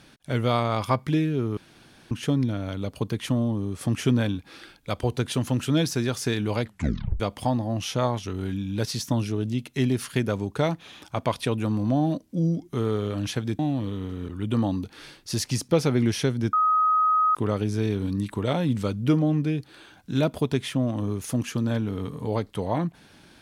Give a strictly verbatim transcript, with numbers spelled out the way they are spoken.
Elle va rappeler euh, fonctionne la, la protection euh, fonctionnelle. La protection fonctionnelle, c'est-à-dire c'est le rectum qui va prendre en charge euh, l'assistance juridique et les frais d'avocat à partir du moment où euh, un chef d'État euh, le demande. C'est ce qui se passe avec le chef d'État scolarisé euh, Nicolas. Il va demander la protection euh, fonctionnelle euh, au rectorat.